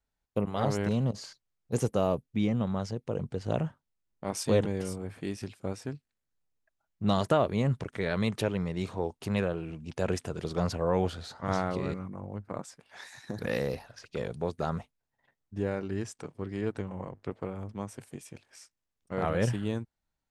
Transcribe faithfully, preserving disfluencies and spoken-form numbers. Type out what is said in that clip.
¿Cuál A más ver, tienes? Esta estaba bien nomás, ¿eh? Para empezar. así medio Fuertes. difícil, fácil. No, estaba bien, porque a mí Charlie me dijo quién era el guitarrista de los Guns N' Roses. Así Ah, que, bueno, no, muy fácil. eh, así que vos dame. Ya listo, porque yo tengo preparadas más difíciles. A ver, A la ver. siguiente.